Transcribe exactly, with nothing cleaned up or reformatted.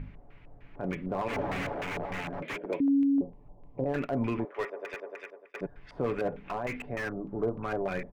I'm acknowledging and I'm moving towards it so that I can live my life